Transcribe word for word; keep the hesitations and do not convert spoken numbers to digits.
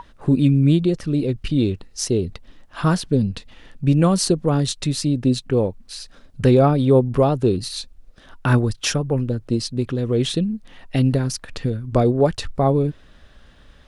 who immediately appeared, said, "Husband, be not surprised to see these dogs. They are your brothers." I was troubled at this declaration and asked her by what power